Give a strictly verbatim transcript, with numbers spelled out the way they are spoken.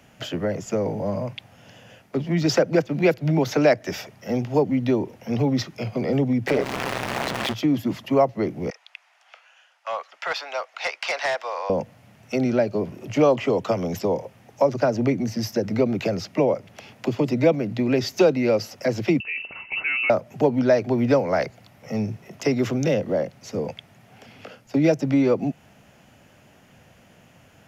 Right, so, uh, but we just have, we have to we have to be more selective in what we do and who we and who we pick to, to choose to, to operate with. Uh, the person that can't have uh, any like a drug shortcomings or other kinds of weaknesses that the government can exploit. Because what the government do, they study us as a people, uh, what we like, what we don't like, and take it from there, right? So, so you have to be a